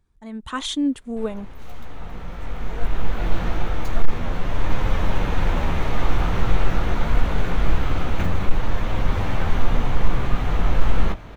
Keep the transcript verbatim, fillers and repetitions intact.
An impassioned wooing.